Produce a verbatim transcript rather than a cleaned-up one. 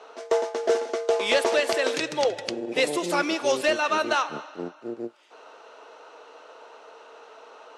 Y esto es el ritmo de sus amigos de la banda.